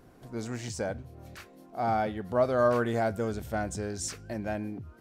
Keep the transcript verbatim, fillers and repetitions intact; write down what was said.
This is what she said. Uh, your brother already had those offenses, and then